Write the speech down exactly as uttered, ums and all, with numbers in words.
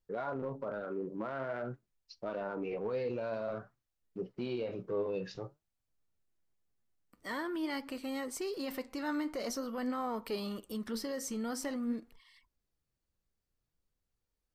regalos para mi mamá, para mi abuela, mis tías y todo eso. Ah, mira, qué genial. Sí, y efectivamente eso es bueno que in- inclusive si no es el